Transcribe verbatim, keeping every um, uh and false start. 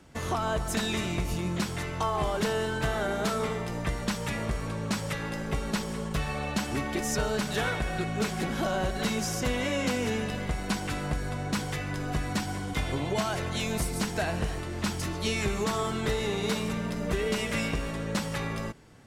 Hard to leave you all alone. We get so drunk that we can hardly see. What use is that to you or me?